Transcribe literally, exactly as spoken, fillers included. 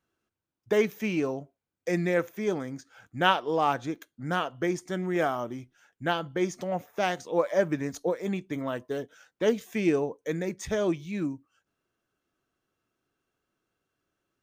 they feel in their feelings, not logic, not based in reality, not based on facts or evidence or anything like that. They feel and they tell you